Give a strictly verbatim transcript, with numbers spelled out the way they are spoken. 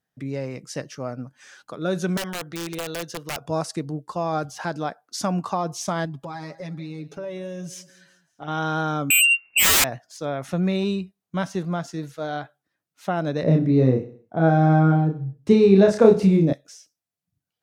B A, et cetera, and got loads of memorabilia, loads of like basketball cards. Had like some cards signed by N B A players. Um, yeah, so for me, massive, massive uh, fan of the N B A. Uh, D, let's go to you next.